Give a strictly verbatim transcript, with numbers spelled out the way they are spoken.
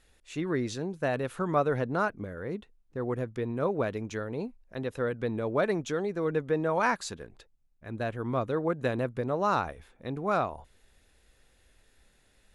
She reasoned that if her mother had not married, there would have been no wedding journey, and if there had been no wedding journey, there would have been no accident, and that her mother would then have been alive and well.